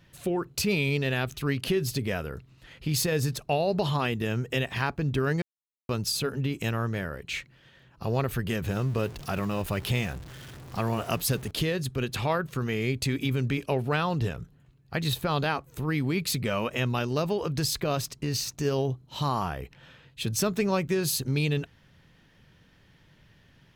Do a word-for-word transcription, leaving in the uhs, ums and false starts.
fourteen and have three kids together. He says it's all behind him, and it happened during a uncertainty in our marriage. I want to forgive him, but I don't know if I can. I don't want to upset the kids, but it's hard for me to even be around him. I just found out three weeks ago, and my level of disgust is still high. Should something like this mean an